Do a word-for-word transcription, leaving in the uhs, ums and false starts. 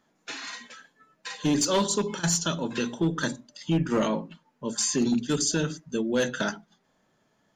He is also pastor of the co-cathedral of Saint Joseph the Worker.